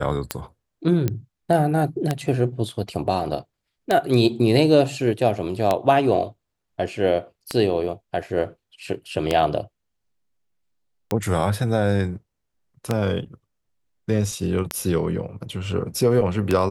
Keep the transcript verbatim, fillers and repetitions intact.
聊着做。嗯，那那那确实不错，挺棒的。那你你那个是叫什么叫蛙泳，还是自由泳，还是是什么样的？我主要现在在练习就是自由泳，就是自由泳是比较